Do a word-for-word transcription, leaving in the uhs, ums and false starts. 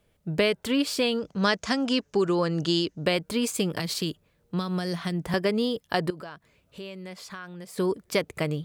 ꯕꯦꯇ꯭ꯔꯤꯁꯤꯡ ꯃꯊꯪꯒꯤ ꯄꯨꯔꯣꯟꯒꯤ ꯕꯦꯇ꯭ꯔꯤꯁꯤꯡ ꯑꯁꯤ ꯃꯃꯜ ꯍꯟꯊꯒꯅꯤ ꯑꯗꯨꯒ ꯍꯦꯟꯅ ꯁꯥꯡꯅꯁꯨ ꯆꯠꯀꯅꯤ꯫